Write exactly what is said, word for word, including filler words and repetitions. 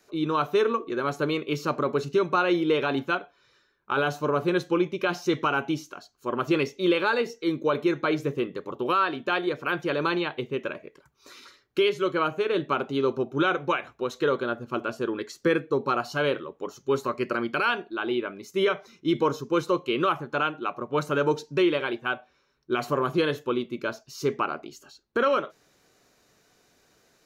y no hacerlo, y además también esa proposición para ilegalizar a las formaciones políticas separatistas, formaciones ilegales en cualquier país decente, Portugal, Italia, Francia, Alemania, etcétera, etcétera. ¿Qué es lo que va a hacer el Partido Popular? Bueno, pues creo que no hace falta ser un experto para saberlo. Por supuesto que tramitarán la ley de amnistía y por supuesto que no aceptarán la propuesta de Vox de ilegalizar las formaciones políticas separatistas. Pero bueno,